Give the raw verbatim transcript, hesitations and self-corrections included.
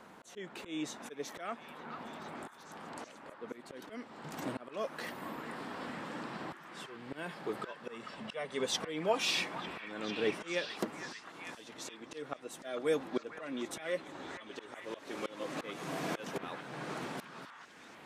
Two keys for this car. Got the boot open and have a look. So in there we've got the Jaguar screen wash, and then underneath here, as you can see, we do have the spare wheel with a brand new tyre, and we do have the locking wheel nut key as well.